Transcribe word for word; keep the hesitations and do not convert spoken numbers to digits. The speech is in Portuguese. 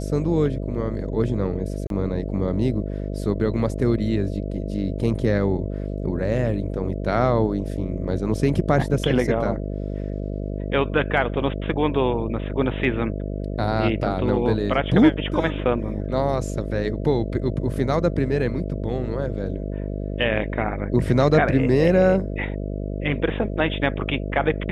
conversando hoje com meu amigo, hoje não, essa semana aí com meu amigo, sobre algumas teorias de, de quem que é o, o Rarrington e tal, enfim, mas eu não sei em que parte da série você tá. Eu, cara, eu tô no segundo, na segunda season. Ah, e tá, tô não, beleza. Praticamente Puta. começando, né? Nossa, velho, pô, o, o, o final da primeira é muito bom, não é, velho? É, cara. O final da cara, primeira... É, é, é impressionante, né? Porque cada